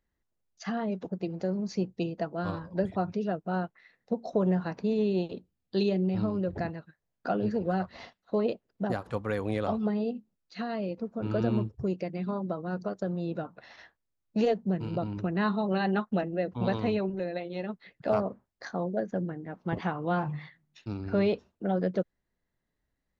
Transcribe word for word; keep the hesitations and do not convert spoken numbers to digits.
ใช่ปกติมันจะต้องสี่ปีแต่ว่าอ๋อโอด้วยความที่เคแบบว่าทุกคนนะคะที่เรียนในห้องเดียวอืมกันนะคะก็อืรู้สึกว่ามครับเฮ้ยแบบอยากจบเร็วงี้เหรอเอาไหมใช่ทุกคอืนก็จะมมาคุยกันในห้องแบบว่าก็จะมีแบบเรียกเหมือนแบบอืมอืมหัวหน้าห้องแล้วกันเนาะเหมือนแบบมัธอืมอืมยมเลยอะไรเงี้ยเนาะก็ครับเขาก็จะเหมือนแบบมาถามว่าอืเฮ้ยมเราจะจบ